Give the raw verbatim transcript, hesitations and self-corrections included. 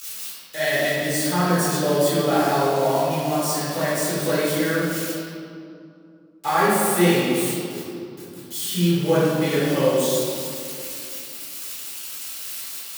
And his comments as well, too, about how long he wants and plans to play here. I think he wouldn't be opposed